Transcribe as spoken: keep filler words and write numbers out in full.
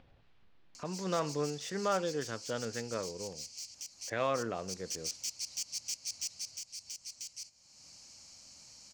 한 분 한 분 실마리를 잡자는 생각으로 대화를 나누게 되었습니다.